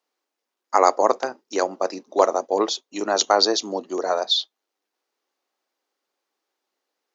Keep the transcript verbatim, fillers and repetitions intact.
A la porta hi ha un petit guardapols i unes bases motllurades.